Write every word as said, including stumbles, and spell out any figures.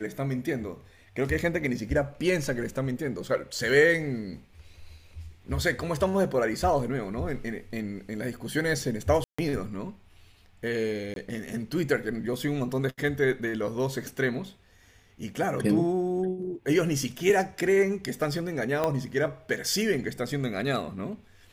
le están mintiendo. Creo que hay gente que ni siquiera piensa que le están mintiendo. O sea, se ven... No sé, cómo estamos despolarizados de nuevo, ¿no? En, en, en las discusiones en Estados Unidos, ¿no? Eh, en, en Twitter, que yo soy un montón de gente de los dos extremos. Y claro, tú... Ellos ni siquiera creen que están siendo engañados, ni siquiera perciben que están siendo engañados, ¿no?